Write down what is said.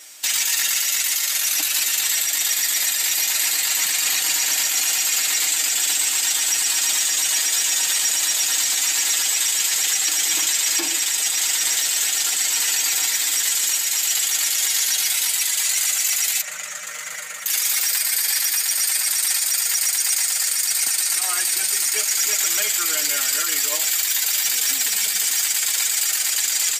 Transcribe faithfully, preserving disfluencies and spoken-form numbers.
Get the, get the maker in there. There you go.